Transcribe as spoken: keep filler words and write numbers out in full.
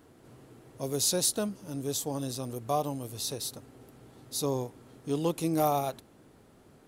of a system, and this one is on the bottom of a system. So you're looking at